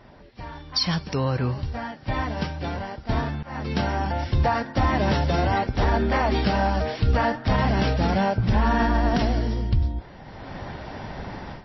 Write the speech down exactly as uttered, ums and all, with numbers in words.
Te adoro.